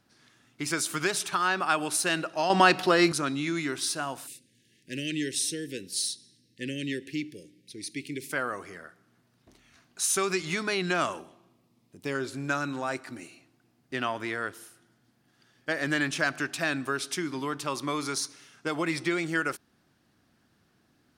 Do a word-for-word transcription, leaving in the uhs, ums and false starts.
He says, "For this time I will send all my plagues on you yourself and on your servants and on your people." So he's speaking to Pharaoh here. "So that you may know that there is none like me in all the earth." And then in chapter ten, verse two, the Lord tells Moses that what he's doing here to